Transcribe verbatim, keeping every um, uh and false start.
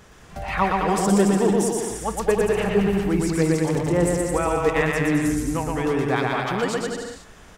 How awesome it looks! What's better than having three screens on the desk? Well, the answer is not really that much. Unless